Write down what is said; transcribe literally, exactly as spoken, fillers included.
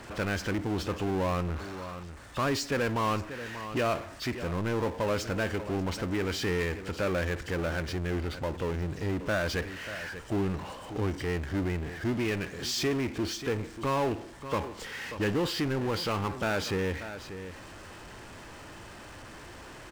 että näistä lipuista tullaan taistelemaan. Ja sitten on eurooppalaisesta näkökulmasta vielä se, että tällä hetkellähän sinne Yhdysvaltoihin ei pääse kuin oikein hyvin, hyvien selitysten kautta. Ja jos sinne U S Ahan pääsee